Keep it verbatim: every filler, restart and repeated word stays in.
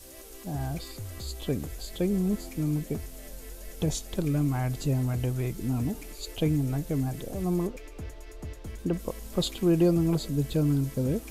as string. String means നമുക്ക് text എല്ലാം add ചെയ്യാൻ വേണ്ടി ഉപയോഗിക്കുന്നതാണ് സ്ട്രിങ് എന്ന കമാൻഡ്. നമ്മൾ ഫസ്റ്റ് വീഡിയോ നിങ്ങൾ ശ്രദ്ധിച്ചാൽ നിങ്ങൾക്കത്